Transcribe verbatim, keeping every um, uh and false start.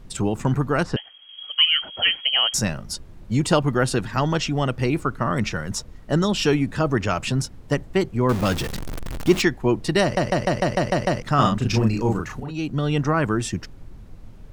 tool from Progressive. Sounds. You tell Progressive how much you want to pay for car insurance, and they'll show you coverage options that fit your budget. Get your quote today. Come to join the over twenty-eight million drivers who